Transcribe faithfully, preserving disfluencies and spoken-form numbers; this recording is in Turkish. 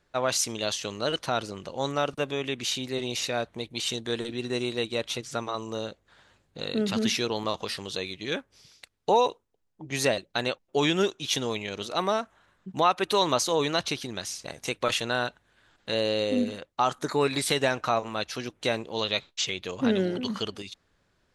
savaş simülasyonları tarzında. Onlar da böyle bir şeyleri inşa etmek, bir şey böyle birileriyle gerçek zamanlı Hı e, hı. çatışıyor olmak hoşumuza gidiyor. O güzel. Hani oyunu için oynuyoruz ama muhabbeti olmasa o oyuna çekilmez. Yani tek başına Hı e, artık o liseden kalma çocukken olacak bir şeydi o. Hani vurdu hı. kırdı.